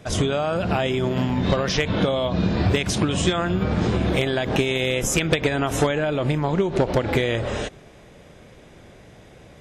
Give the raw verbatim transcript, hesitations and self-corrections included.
En la ciudad hay un proyecto de exclusión en la que siempre quedan afuera los mismos grupos, porque